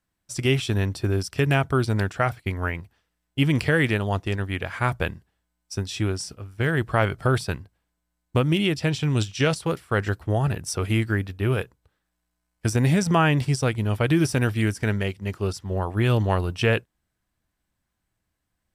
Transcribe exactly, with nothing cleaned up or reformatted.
investigation into those kidnappers and their trafficking ring. Even Carrie didn't want the interview to happen, since she was a very private person. But media attention was just what Frederick wanted, so he agreed to do it. Because in his mind, he's like, you know, if I do this interview, it's going to make Nicholas more real, more legit.